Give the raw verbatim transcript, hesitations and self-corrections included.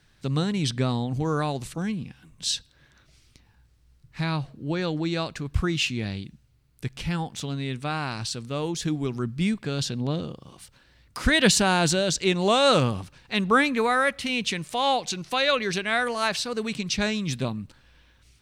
The money's gone. Where are all the friends? How well we ought to appreciate the counsel and the advice of those who will rebuke us in love, criticize us in love, and bring to our attention faults and failures in our life so that we can change them.